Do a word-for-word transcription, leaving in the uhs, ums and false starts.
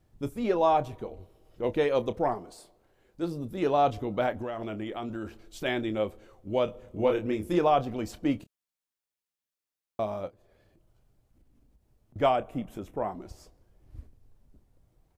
the theological, okay, of the promise. This is the theological background and the understanding of what, what it means. Theologically speaking, uh, God keeps his promise.